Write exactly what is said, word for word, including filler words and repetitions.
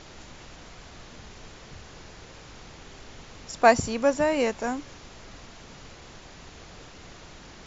спасибо за это